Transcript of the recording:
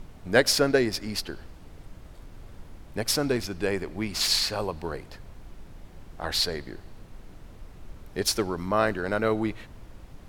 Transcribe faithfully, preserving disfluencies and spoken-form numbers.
Next Sunday is Easter. Next Sunday is the day that we celebrate our Savior. It's the reminder, and I know we